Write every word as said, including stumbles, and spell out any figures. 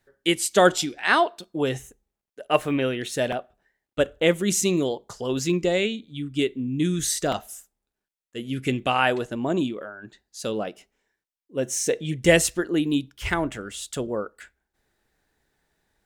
it starts you out with a familiar setup, but every single closing day, you get new stuff that you can buy with the money you earned. So like, let's say you desperately need counters to work.